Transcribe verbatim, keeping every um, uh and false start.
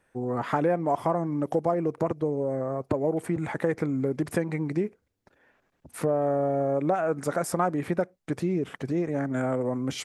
وحاليا مؤخرا كوبايلوت برضو آه، طوروا فيه حكايه الديب ثينكينج دي. فلا الذكاء الصناعي بيفيدك كتير كتير يعني. مش